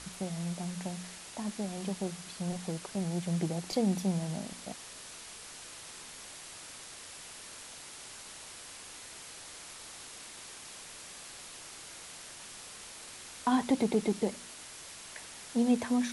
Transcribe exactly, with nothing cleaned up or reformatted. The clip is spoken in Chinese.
自然当中，大自然就会平回馈你一种比较镇静的能量。啊，对对对对对，因为他们说